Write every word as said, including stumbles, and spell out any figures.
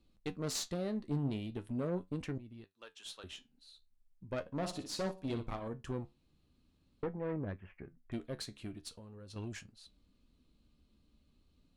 It must stand in need of no intermediate legislations, but must itself be empowered to employ ordinary magistrate to execute its own resolutions.